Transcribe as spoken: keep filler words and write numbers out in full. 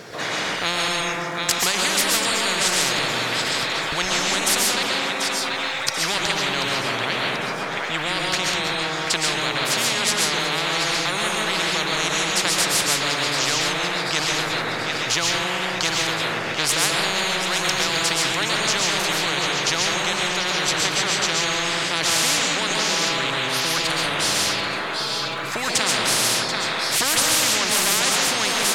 But here's what I want you to understand. When you win something, you want people to know about it, right? You want people to know about it. A few years ago, I remember reading about a lady in Texas by the name of Joan Ginther. Joan Ginther. Does that ring a bell to you? Bring up Joan if you would. Joan Ginther. There's a picture of Joan. Uh, she won the lottery four times. Four times. First, she won five point